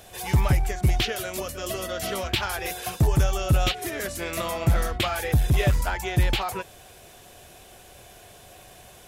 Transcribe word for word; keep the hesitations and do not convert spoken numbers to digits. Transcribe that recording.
You might catch me chillin' with a little short hottie, with a little piercing on her body. Yes, I get it poppin'.